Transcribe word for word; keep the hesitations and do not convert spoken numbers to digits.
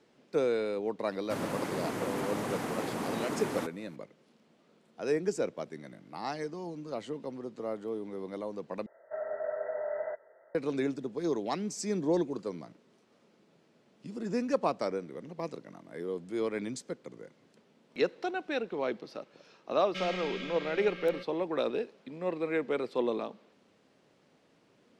ஓட்டுறாங்கல்ல அந்த படத்தில், ப்ரொடக்ஷன் அதில் நடிச்சிருப்பார்ல நீ எம்பார். அதை எங்கே சார் பார்த்தீங்கன்னு? நான் ஏதோ வந்து அசோக் அமிர்தராஜோ இவங்க இவங்கெல்லாம் வந்து படம் வந்து இழுத்துட்டு போய் ஒரு ஒன் சீன் ரோல் கொடுத்துருந்தாங்க. இவர் இது எங்கே பார்த்தாருன்னு பார்த்துருக்கேன் நான். இவர் என் இன்ஸ்பெக்டர் தான். எத்தனை பேருக்கு வாய்ப்பு சார்? அதாவது சார் இன்னொரு நடிகர் பேர் சொல்லக்கூடாது, இன்னொரு நடிகர் பேரை சொல்லலாம்.